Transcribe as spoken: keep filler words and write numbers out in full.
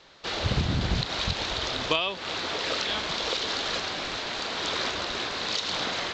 Bo?